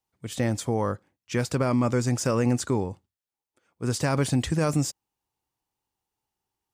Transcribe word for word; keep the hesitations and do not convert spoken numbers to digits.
which stands for Just About Mothers Excelling in School, was established in two thousand six.